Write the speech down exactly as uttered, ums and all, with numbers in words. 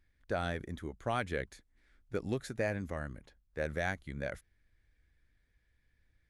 dive into a project that looks at that environment, that vacuum, that